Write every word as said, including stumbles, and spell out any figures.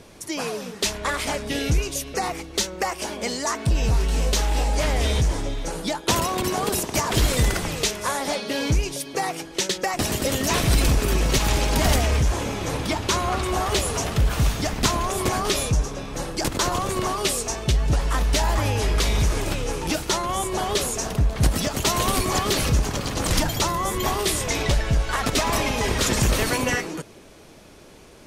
I had to reach back, back and lock in. Yeah, you almost got me. I had to reach back, back and lock in. Yeah, you almost, you almost, you almost, but I got it. You almost, you almost, you almost, I got it. Just a different act.